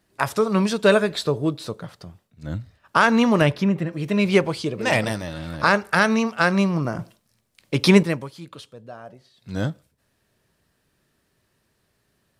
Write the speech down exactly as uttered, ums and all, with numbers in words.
Αυτό νομίζω το έλεγα και στο Woodstock αυτό. Ναι. Αν ήμουνα εκείνη την. Γιατί είναι η ίδια εποχή, ρε παιδί. Ναι, ναι, ναι, ναι, ναι. Αν, αν, αν ήμουνα εκείνη την εποχή εικοσιπεντάρης. Ναι.